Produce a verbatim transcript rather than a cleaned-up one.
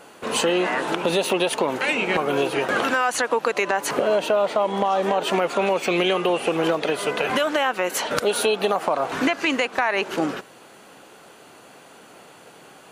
Și sunt destul de scump, mă gândesc eu. Dumneavoastră cu cât îi dați? Așa, așa mai mari și mai frumoși, un milion două sute, un milion trei sute. De unde aveți? Sunt din afară. Depinde care-i cum.